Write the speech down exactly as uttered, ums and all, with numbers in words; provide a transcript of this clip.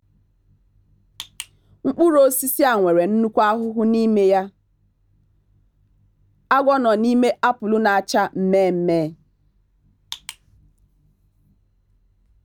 Mkpụrụ osisi a nwere nnukwu ahụhụ n'ime ya. Agwọ nọ n'ime apụl na-acha mmemme.